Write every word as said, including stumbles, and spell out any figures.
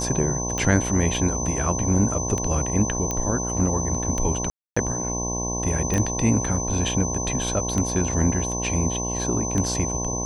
consider the transformation of the albumin of the blood into a part of an organ composed of fibrin. The identity and composition of the two substances renders the change easily conceivable.